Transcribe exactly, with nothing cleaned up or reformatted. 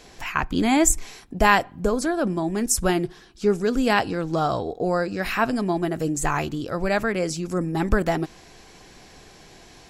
happiness, that those are the moments when you're really at your low or you're having a moment of anxiety or whatever it is, you remember them.